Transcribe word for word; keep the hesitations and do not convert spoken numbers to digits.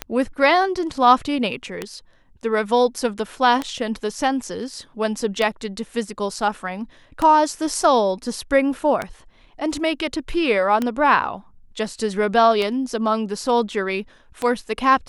With grand and lofty natures, the revolts of the flesh and the senses, when subjected to physical suffering, cause the soul to spring forth, and make it appear on the brow, just as rebellions among the soldiery force the captain